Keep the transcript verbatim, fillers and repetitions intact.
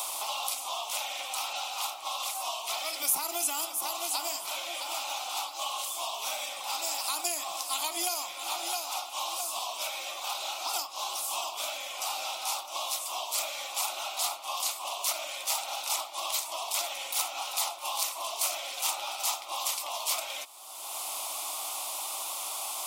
سر بزن سر بزن همه همه همه عقبیا عقبیا